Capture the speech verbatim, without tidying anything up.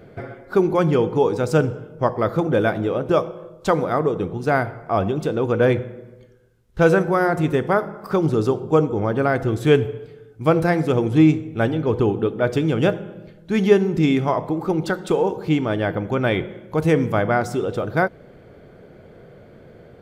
không có nhiều cơ hội ra sân hoặc là không để lại nhiều ấn tượng trong áo đội tuyển quốc gia ở những trận đấu gần đây. Thời gian qua thì thầy Park không sử dụng quân của Hoàng Gia Lai thường xuyên. Văn Thanh rồi Hồng Duy là những cầu thủ được đá chính nhiều nhất. Tuy nhiên thì họ cũng không chắc chỗ khi mà nhà cầm quân này có thêm vài ba sự lựa chọn khác.